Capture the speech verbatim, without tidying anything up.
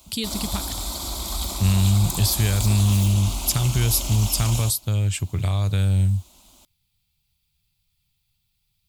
Kette gepackt? Es werden Zahnbürsten, Zahnpasta, Schokolade.